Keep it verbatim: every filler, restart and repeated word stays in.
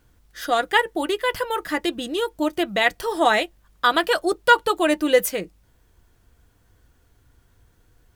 সরকার পরিকাঠামোর খাতে বিনিয়োগ করতে ব্যর্থ হওয়ায় আমাকে উত্যক্ত করে তুলেছে।